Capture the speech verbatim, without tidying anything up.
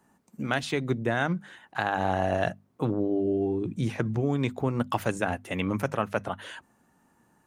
ماشية قدام آه ويحبون يكون قفزات يعني من فترة لفترة.